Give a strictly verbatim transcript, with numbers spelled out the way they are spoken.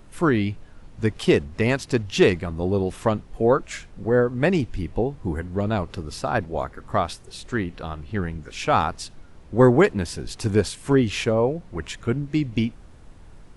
Free, the kid danced a jig on the little front porch, where many people, who had run out to the sidewalk across the street on hearing the shots, were witnesses to this free show which couldn't be beat.